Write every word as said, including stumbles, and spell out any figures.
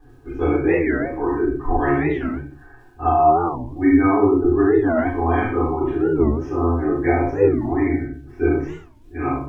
percent of danger for the coronation. Uh, we know that the British National Anthem, which is the song of God Save the Queen, since, you know,